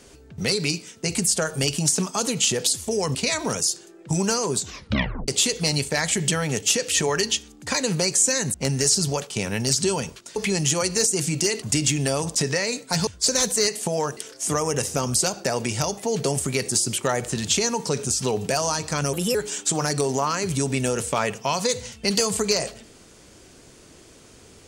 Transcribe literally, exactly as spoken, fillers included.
Maybe they could start making some other chips for cameras. Who knows? A chip manufactured during a chip shortage kind of makes sense, and this is what Canon is doing. Hope you enjoyed this. If you did, did you know today? I hope so. That's it for throw it a thumbs up. That'll be helpful. Don't forget to subscribe to the channel. Click this little bell icon over here so when I go live, you'll be notified of it. And don't forget,